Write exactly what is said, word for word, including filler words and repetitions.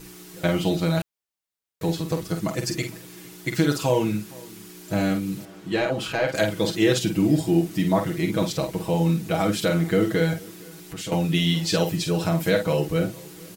Amazon zijn eigen wat dat betreft. Maar het, ik, ik vind het gewoon... Um, jij omschrijft eigenlijk als eerste doelgroep die makkelijk in kan stappen. Gewoon de huistuin- en keukenpersoon die zelf iets wil gaan verkopen.